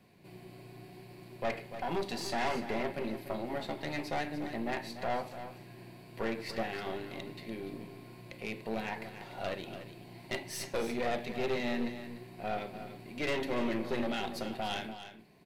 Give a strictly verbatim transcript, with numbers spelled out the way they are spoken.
like almost a sound dampening foam or something inside them, and that stuff breaks down into a black putty. And so you have to get in, uh, get into them and clean them out sometime.